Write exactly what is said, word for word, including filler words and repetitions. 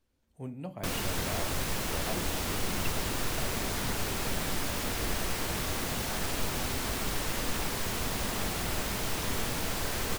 Und noch ein Standard.